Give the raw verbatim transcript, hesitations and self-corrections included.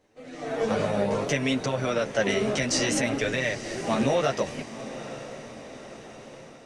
あの県民投票だったり県知事選挙で、まあ、ノーだと